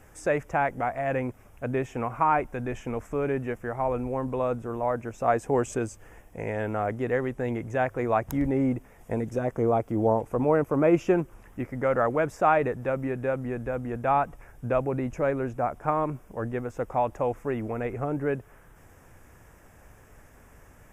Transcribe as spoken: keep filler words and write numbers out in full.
safe tack by adding additional height, additional footage if you're hauling warm bloods or larger size horses, and uh, get everything exactly like you need and exactly like you want. For more information, you can go to our website at w w w dot double d trailers dot com or give us a call toll free, one eight hundred